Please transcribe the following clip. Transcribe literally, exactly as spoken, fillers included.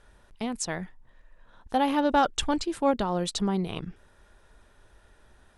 Answer: that I have about twenty-four dollars to my name.